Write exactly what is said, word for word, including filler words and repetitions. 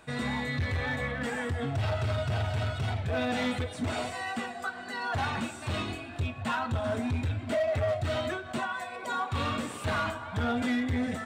But if it's raining mà nếu lại thì ta mời